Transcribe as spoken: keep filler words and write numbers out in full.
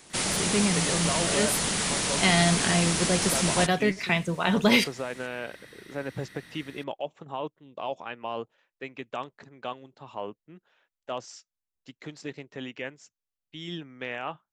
sleeping and you'll notice. And I would like to see what other kinds of wildlife. Seine, seine Perspektiven immer offen halten und auch einmal den Gedankengang unterhalten, dass die künstliche Intelligenz viel mehr